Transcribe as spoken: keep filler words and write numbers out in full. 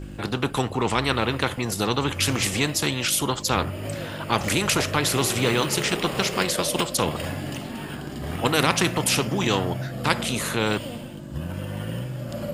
gdyby konkurowania na rynkach międzynarodowych czymś więcej niż surowcami. A większość państw rozwijających się to też państwa surowcowe. One raczej potrzebują takich